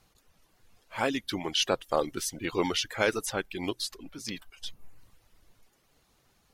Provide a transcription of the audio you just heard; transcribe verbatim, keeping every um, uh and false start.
Heiligtum und Stadt waren bis in die römische Kaiserzeit genutzt und besiedelt.